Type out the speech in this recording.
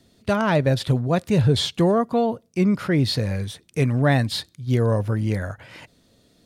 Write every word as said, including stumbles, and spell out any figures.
dive as to what the historical increase is in rents year over year.